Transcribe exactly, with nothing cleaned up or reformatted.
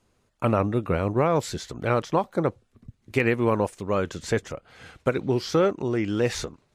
an underground rail system. Now, it's not going to get everyone off the roads, et cetera, but it will certainly lessen